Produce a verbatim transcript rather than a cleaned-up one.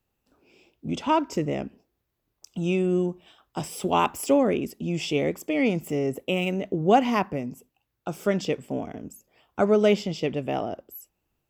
You talk to them. You uh, swap stories. You share experiences. And what happens? A friendship forms. A relationship develops.